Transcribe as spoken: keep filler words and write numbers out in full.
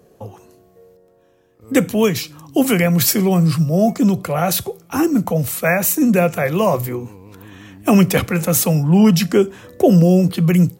Depois, ouviremos Thelonious Monk no clássico I'm Confessing That I Love You. É uma interpretação lúdica, com Monk brincando